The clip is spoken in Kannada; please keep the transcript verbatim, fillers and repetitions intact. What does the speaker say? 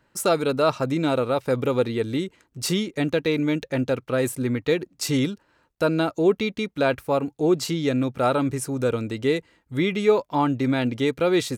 ಸಾವಿರದ ಹದಿನಾರರ ಫೆಬ್ರವರಿಯಲ್ಲಿ, Zee entertainment enter price limited zeal, ತನ್ನ ಒಟಿಟಿ ಪ್ಲಾಟ್ಫಾರ್ಮ್ ಒಜಿ ಯನ್ನು ಪ್ರಾರಂಭಿಸುವುದರೊಂದಿಗೆ ವಿಡಿಯೋ ಆನ್ ಡಿಮ್ಯಾಂಡ್ಗೆ ಪ್ರವೇಶಿಸಿತು.